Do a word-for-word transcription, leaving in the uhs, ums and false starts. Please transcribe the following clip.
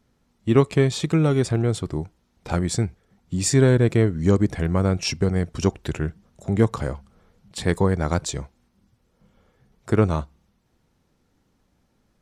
이렇게 시글락에 살면서도 다윗은 이스라엘에게 위협이 될 만한 주변의 부족들을 공격하여 제거해 나갔지요. 그러나